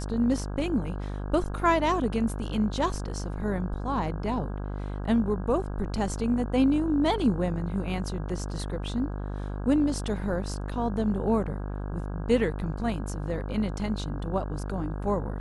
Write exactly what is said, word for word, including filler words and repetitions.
and Miss Bingley both cried out against the injustice of her implied doubt, and were both protesting that they knew many women who answered this description, when Mister Hurst called them to order, with bitter complaints of their inattention to what was going forward.